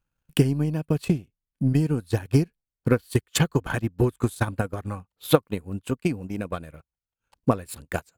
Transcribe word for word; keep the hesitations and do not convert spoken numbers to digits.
केही महिनापछि मेरो जागिर र शिक्षाको भारी बोझको सामना गर्न सक्ने हुन्छु कि हुँदिन भनेर मलाई शङ्का छ।